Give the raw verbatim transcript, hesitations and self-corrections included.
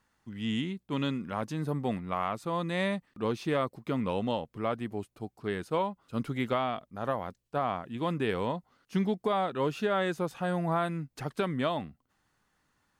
위 또는 라진 선봉 라선의 러시아 국경 너머 블라디보스토크에서 전투기가 날아왔다 이건데요. 중국과 러시아에서 사용한 작전명